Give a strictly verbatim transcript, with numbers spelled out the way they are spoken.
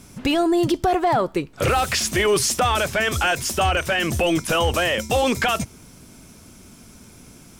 Pilnīgi par velti. Raksti uz starfm at starfm punkt lv un kad